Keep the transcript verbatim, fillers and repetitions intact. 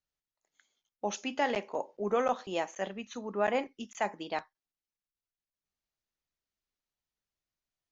Ospitaleko Urologia zerbitzuburuaren hitzak dira.